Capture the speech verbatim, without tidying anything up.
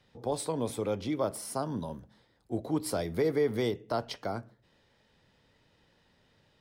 poslovno surađivati sa mnom, ukucaj w w w tačka